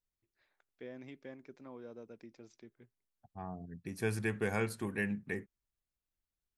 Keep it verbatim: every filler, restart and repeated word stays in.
Pen ही pen कितना हो जाता था टीचर्स डे पे। हाँ, टीचर्स डे पे हर स्टूडेंट एक